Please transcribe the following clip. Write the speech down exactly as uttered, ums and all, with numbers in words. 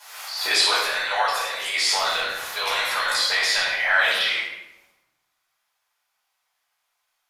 is within North and East London, building from its base in Harringay.